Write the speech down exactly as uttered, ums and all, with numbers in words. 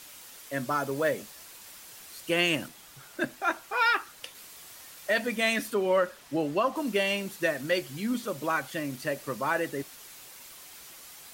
And by the way, scam. Epic Games Store will welcome games that make use of blockchain tech provided they